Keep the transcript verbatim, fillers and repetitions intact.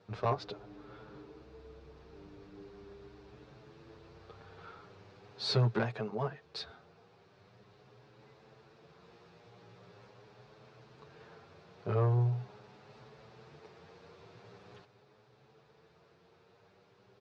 and faster. So black and white. Oh.